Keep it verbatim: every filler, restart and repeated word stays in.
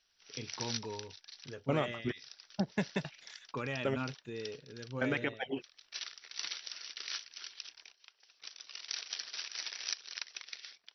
el Congo, después bueno, Corea del también, Norte, después... De qué país.